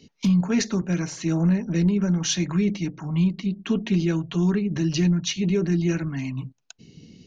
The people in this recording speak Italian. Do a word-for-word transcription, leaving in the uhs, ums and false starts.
In questa operazione venivano seguiti e puniti tutti gli autori del genocidio degli armeni.